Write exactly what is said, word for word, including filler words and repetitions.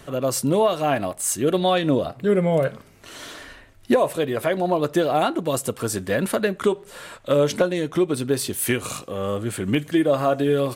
Det er das Noah Reinhardt. Jo, moi, Noah. Jo, moi. Ja, Freddy, da fangen wir mal mit dir an. Du bist der Präsident von dem Club. Äh, stell dir den Club jetzt ein bisschen für. Äh, wie viele Mitglieder hat ihr?